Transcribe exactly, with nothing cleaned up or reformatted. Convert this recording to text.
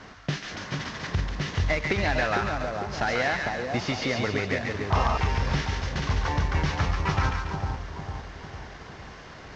Acting adalah saya di sisi yang berbeda.